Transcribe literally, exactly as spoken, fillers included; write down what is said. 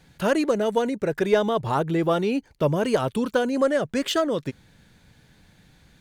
થાળી બનાવવાની પ્રક્રિયામાં ભાગ લેવાની તમારી આતુરતાની મને અપેક્ષા નહોતી.